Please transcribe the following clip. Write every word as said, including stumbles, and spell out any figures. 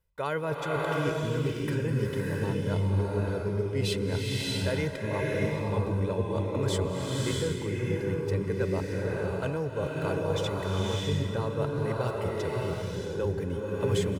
ꯀꯥꯔꯋꯥ ꯆꯧꯊꯀꯤ ꯅꯨꯃꯤꯠ ꯈꯔꯅꯤꯒꯤ ꯃꯃꯥꯡꯗ ꯂꯨꯍꯣꯡꯂꯕ ꯅꯨꯄꯤꯁꯤꯡꯅ ꯇꯔꯦꯠ ꯃꯥꯄꯟ ꯃꯕꯨꯛ ꯂꯥꯎꯕ ꯑꯃꯁꯨꯡ ꯂꯤꯇꯔ ꯀꯨꯟꯍꯨꯝꯗꯣꯏ ꯆꯟꯒꯗꯕ ꯑꯅꯧꯕ ꯀꯥꯔꯋꯥꯁꯤꯡ ꯃꯄꯨꯡ ꯇꯥꯕ ꯂꯩꯕꯥꯛꯀꯤ ꯆꯐꯨ ꯂꯧꯒꯅꯤ ꯑꯃꯁꯨꯡ